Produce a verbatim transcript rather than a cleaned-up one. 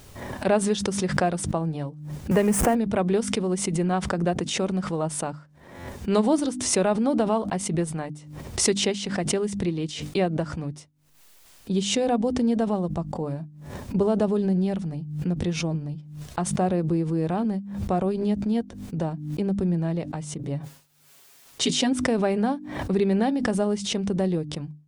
Разве что слегка располнел. Да местами проблескивала седина в когда-то черных волосах. Но возраст все равно давал о себе знать. Все чаще хотелось прилечь и отдохнуть. Еще и работа не давала покоя. Была довольно нервной, напряженной. А старые боевые раны порой нет-нет, да, и напоминали о себе. Чеченская война временами казалась чем-то далеким.